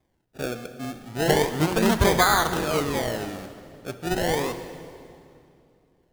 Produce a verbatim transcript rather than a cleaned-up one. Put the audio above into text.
eh, vuoi, non devi provarlo con lei, eppure